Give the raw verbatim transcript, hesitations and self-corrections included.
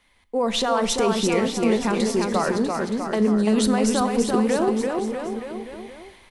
Or shall I stay here in the Countess's garden and amuse myself with Udo?